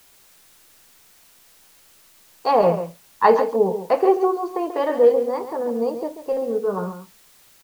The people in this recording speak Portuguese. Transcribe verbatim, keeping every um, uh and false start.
É. Aí, tipo, é que eles usam os temperos deles, né? Que eu não nem sei o que eles usam lá.